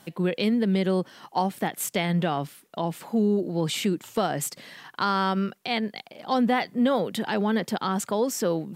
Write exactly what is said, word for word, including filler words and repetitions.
Like we're in the middle of that standoff of who will shoot first. Um, and on that note, I wanted to ask also,